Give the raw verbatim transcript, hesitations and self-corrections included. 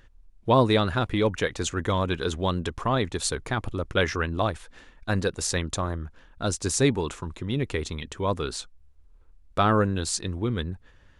While the unhappy object is regarded as one deprived of so capital a pleasure in life, and at the same time as disabled from communicating it to others. Barrenness in women